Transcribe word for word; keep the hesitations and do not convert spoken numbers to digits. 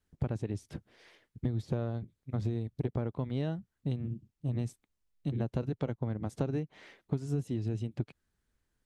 para hacer esto. Me gusta, no sé, preparo comida en, en, es- en la tarde para comer más tarde, cosas así. O sea, siento que